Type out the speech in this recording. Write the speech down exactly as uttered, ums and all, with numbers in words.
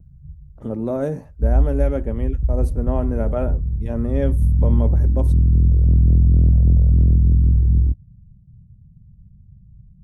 والله ده يعمل لعبة جميلة خلاص، بنقعد نلعبها يعني ايه لما بحب افصل.